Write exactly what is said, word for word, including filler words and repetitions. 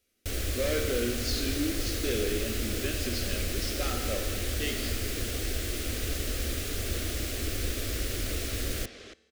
Rocco soothes Billy and convinces him to stop helping Casey.